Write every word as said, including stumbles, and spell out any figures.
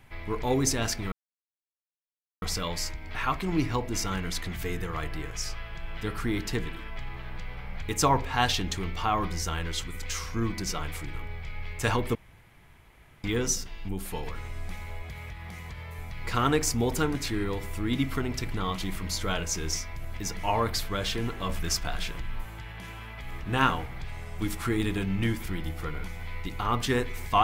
We're always asking ourselves, how can we help designers convey their ideas, their creativity? It's our passion to empower designers with true design freedom, to help the ideas move forward. Konic's multi-material three D printing technology from Stratasys is our expression of this passion. Now, we've created a new three D printer, the Objet five